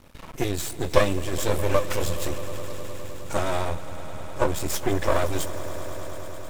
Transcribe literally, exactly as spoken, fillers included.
is the dangers of electricity. Uh, obviously screwdrivers